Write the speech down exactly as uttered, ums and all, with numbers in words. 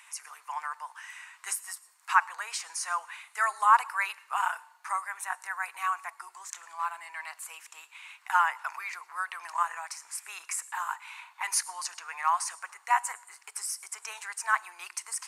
It's really vulnerable, this, this population. So there are a lot of great uh, programs out there right now. In fact, Google's doing a lot on internet safety. Uh, and we, we're doing a lot at Autism Speaks, uh, and schools are doing it also. But that's a, it's, a, it's a danger. It's not unique to this